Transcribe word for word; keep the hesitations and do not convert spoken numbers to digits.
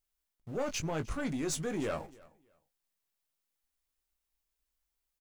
Watch my previous video.